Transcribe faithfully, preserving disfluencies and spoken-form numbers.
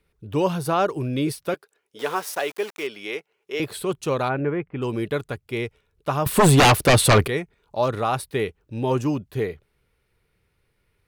दो हज़ार उन्नीस तक यहाँ साइकिल के लिए एक सौ चौरानवे किलोमीटर तक के तहफ़्फ़ुज़ याफ़्ता सड़कें और रास्ते मौजूद थे।